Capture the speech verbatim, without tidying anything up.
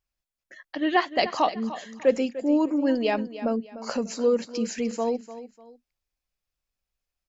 Ar yr adeg hon roedd ei gŵr William mewn cyflwr difrifol.